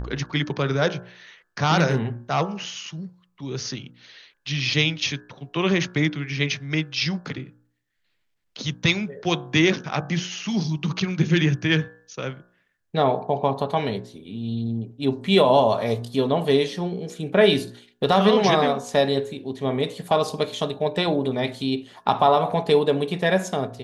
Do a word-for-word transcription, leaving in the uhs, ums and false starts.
adquirir popularidade, cara, uhum. tá um surto, assim, de gente, com todo respeito, de gente medíocre, que tem um poder absurdo que não deveria ter, sabe? Não, concordo totalmente. E, e o pior é que eu não vejo um fim pra isso. Eu tava não, vendo uma série ultimamente que fala sobre a questão de conteúdo, né? Que a palavra conteúdo é muito interessante.